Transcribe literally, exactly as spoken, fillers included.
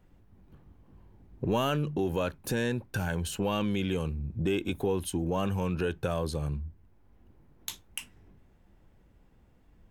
one over ten times one million dey equal to one hundred thousand.